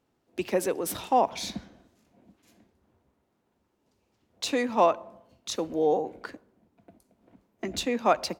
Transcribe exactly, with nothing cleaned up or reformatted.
because it was hot. Too hot to walk and too hot to